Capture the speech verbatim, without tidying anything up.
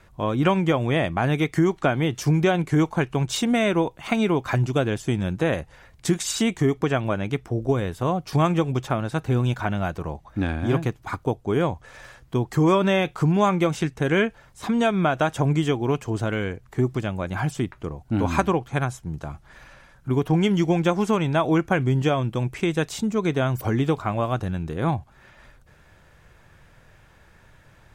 어, 이런 경우에 만약에 교육감이 중대한 교육활동 침해로 행위로 간주가 될 수 있는데 즉시 교육부 장관에게 보고해서 중앙정부 차원에서 대응이 가능하도록 네. 이렇게 바꿨고요. 또 교원의 근무 환경 실태를 삼 년마다 정기적으로 조사를 교육부 장관이 할 수 있도록 또 음. 하도록 해놨습니다. 그리고 독립유공자 후손이나 오일팔 민주화운동 피해자 친족에 대한 권리도 강화가 되는데요.